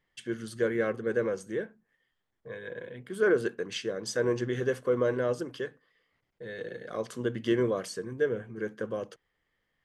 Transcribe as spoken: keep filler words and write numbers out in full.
hiçbir rüzgar yardım edemez diye. Ee, güzel özetlemiş yani. Sen önce bir hedef koyman lazım ki e, altında bir gemi var senin, değil mi? Mürettebatı